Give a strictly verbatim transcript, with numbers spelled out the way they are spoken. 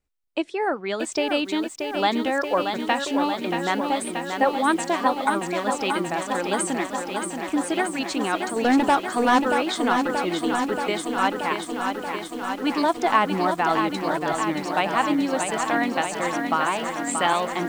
If you're a real estate agent, lender, or professional in Memphis that wants to help our real estate investor listeners, consider reaching out to learn about collaboration opportunities with this podcast. We'd love to add more value to our listeners by having you assist our investors buy, sell, and